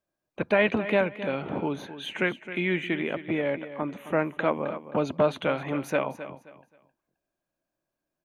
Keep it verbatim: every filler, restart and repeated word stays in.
The title character, whose strip usually appeared on the front cover, was Buster himself.